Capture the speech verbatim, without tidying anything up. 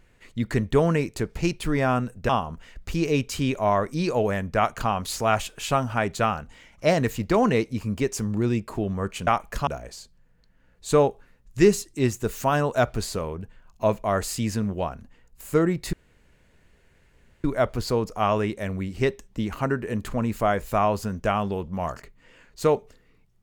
You can donate to patreon dot com, P A T R E O N dot com slash Shanghai John. And if you donate, you can get some really cool merchandise. So this is the final episode of our season one. thirty-two episodes, Ali, and we hit the one hundred twenty-five thousand download mark. So